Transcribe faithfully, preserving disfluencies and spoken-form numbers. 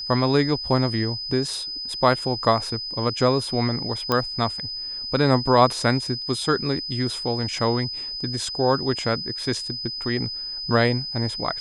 From a legal point of view, this spiteful gossip of a jealous woman was worth nothing, but in a broad sense it was certainly useful in showing the discord which had existed between Rain and his wife.